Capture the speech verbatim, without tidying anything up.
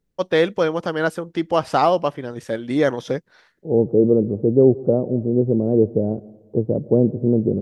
hotel, podemos también hacer un tipo asado para finalizar el día, no sé. Ok, pero entonces hay que buscar un fin de semana que sea, que sea puente, ¿sí me entiendes?